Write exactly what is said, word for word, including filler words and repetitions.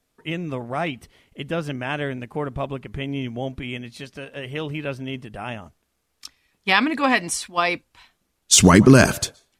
in the right, it doesn't matter. In the court of public opinion, he won't be, and it's just a, a hill he doesn't need to die on. Yeah, I'm going to go ahead and swipe. Swipe left.